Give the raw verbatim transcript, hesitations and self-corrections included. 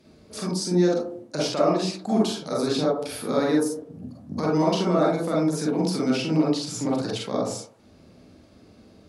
funktioniert erstaunlich gut. Also ich habe äh, jetzt heute Morgen schon mal angefangen, ein bisschen rumzumischen und das macht echt Spaß.